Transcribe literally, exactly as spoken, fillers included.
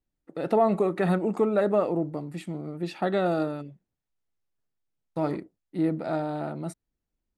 طبعا ك- احنا بنقول كل لعيبه اوروبا، مفيش مفيش حاجه. طيب يبقى مثلا